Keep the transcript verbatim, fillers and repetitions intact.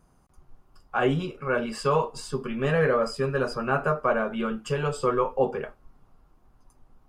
Ahí realizó su primera grabación de la sonata para violonchelo solo Op.